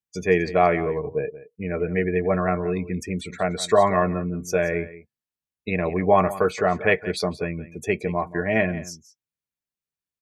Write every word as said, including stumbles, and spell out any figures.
Tate's value a little bit. You know, that maybe they went around the league and teams were trying to strong arm them and say, you know, we want a first round pick or something to take him off your hands.